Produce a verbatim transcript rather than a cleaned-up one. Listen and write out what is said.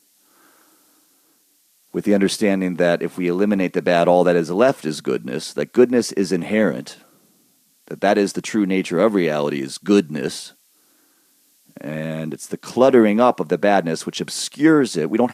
with the understanding that if we eliminate the bad, all that is left is goodness, that goodness is inherent, that that is the true nature of reality, is goodness, and it's the cluttering up of the badness which obscures it. We don't